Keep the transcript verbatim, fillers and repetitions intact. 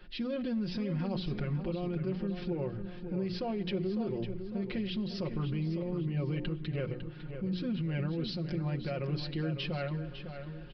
She lived in the same house with him, but on a different floor, and they saw each other little, an occasional supper being the only meal they took together, when Sue's manner was something like that of a scared child.